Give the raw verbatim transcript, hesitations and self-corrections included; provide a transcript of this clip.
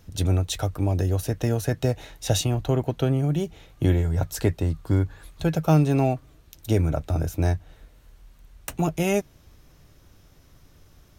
自分の近くまで寄せて寄せて写真を撮ることにより幽霊をやっつけていくといった感じのゲームだったんですね。まあ、えー